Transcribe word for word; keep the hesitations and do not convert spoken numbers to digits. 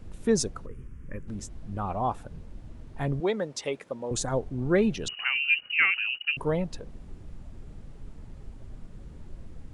physically, at least not often. And women take the most outrageous for granted.